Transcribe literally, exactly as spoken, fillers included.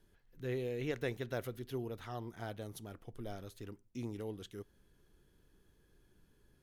Det är helt enkelt därför att vi tror att han är den som är populärast i de yngre åldersgrupperna.